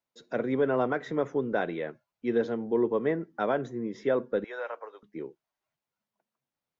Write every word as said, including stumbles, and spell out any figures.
arriben a la màxima fondària i desenvolupament abans d'iniciar el període reproductiu.